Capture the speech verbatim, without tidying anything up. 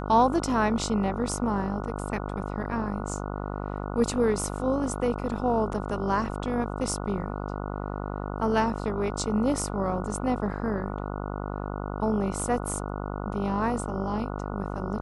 All the time she never smiled except with her eyes, which were as full as they could hold of the laughter of the spirit, a laughter which in this world is never heard, only sets the eyes alight with a